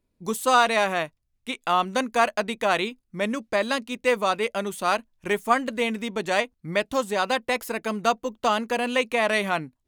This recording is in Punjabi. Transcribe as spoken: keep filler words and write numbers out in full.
ਗੁੱਸਾ ਆ ਰਿਹਾ ਹੈ ਕਿ ਆਮਦਨ ਕਰ ਅਧਿਕਾਰੀ ਮੈਨੂੰ ਪਹਿਲਾਂ ਕੀਤੇ ਵਾਅਦੇ ਅਨੁਸਾਰ ਰਿਫੰਡ ਦੇਣ ਦੀ ਬਜਾਏ ਮੈਥੋਂ ਜ਼ਿਆਦਾ ਟੈਕਸ ਰਕਮ ਦਾ ਭੁਗਤਾਨ ਕਰਨ ਲਈ ਕਹਿ ਰਹੇ ਹਨ।